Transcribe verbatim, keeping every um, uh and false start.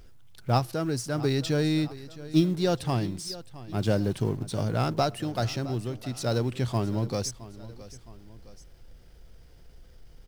رفتم رسیدم به یه جایی ایندیا تایمز مجله طور بود ظاهرا، بعد توی اون قشنگ بزرگ تیتر زده بود که خانم‌ها گاز